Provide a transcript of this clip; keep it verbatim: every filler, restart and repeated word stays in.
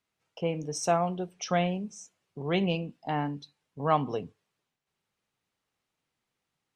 came the sound of trains ringing and rumbling.